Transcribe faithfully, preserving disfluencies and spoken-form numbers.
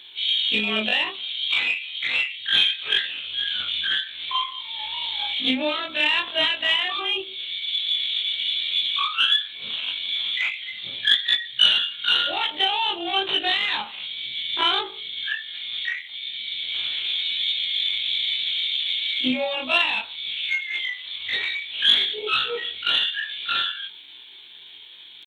You want that? You want a bath that badly? What dog wants a bath? Huh? You want a bath?